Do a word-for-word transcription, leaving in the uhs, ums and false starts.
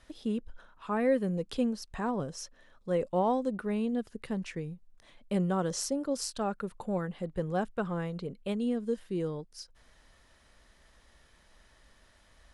A heap higher than the king's palace lay all the grain of the country, and not a single stalk of corn had been left behind in any of the fields.